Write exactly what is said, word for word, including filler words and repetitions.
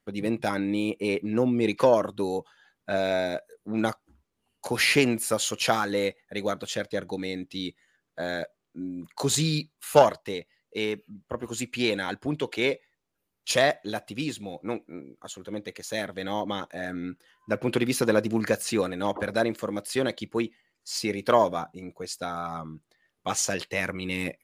di vent'anni e non mi ricordo eh, una coscienza sociale riguardo certi argomenti eh, così forte e proprio così piena, al punto che c'è l'attivismo, non assolutamente che serve, no? Ma ehm, dal punto di vista della divulgazione, no? Per dare informazione a chi poi si ritrova in questa, passa il termine